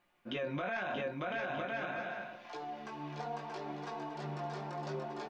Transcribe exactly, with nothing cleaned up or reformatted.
Gian bara, gian bara, bara.